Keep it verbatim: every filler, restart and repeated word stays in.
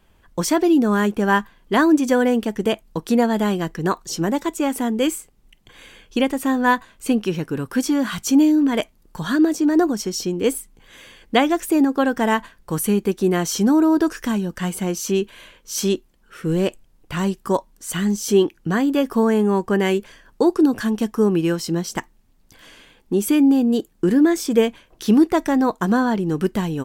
おしゃべりのお相手はラウンジ常連客で沖縄大学の島田克也さんです。平田さんはせんきゅうひゃくろくじゅうはちねん生まれ、小浜島のご出身です。大学生の頃から個性的な詩の朗読会を開催し、詩、笛、太鼓、三線、舞で講演を行い、多くの観客を魅了しました。にせんねんにうるま市でキムタカの雨割りの舞台を